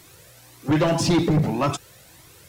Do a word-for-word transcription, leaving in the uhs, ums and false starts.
We don't see people. Let's